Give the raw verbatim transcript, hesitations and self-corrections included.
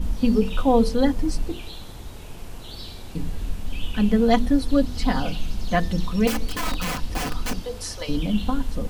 he would cause letters to and the letters would tell that the great king Arthur had been slain in battle.